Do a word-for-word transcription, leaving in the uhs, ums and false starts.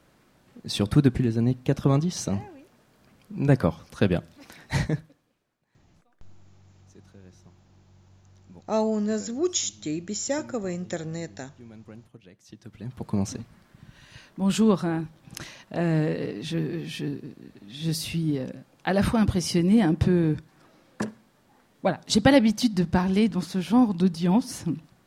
Surtout depuis les années quatre-vingt-dix ? Ah, oui. D'accord, très bien. C'est très récent. Bon. А он озвучите и без всякого интернета. Human Brain Project, s'il te plaît, pour commencer. Bonjour. Euh, je, je, je suis à la fois impressionnée, un peu... Voilà, j'ai pas l'habitude de parler dans ce genre d'audience.